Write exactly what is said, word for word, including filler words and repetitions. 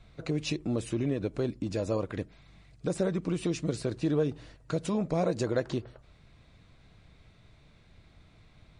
کوي چې مسؤلین د پیل اجازه ورکړي. د سرحدي پولیسو شمیر سرتیری وای کڅوم په هر جګړه کې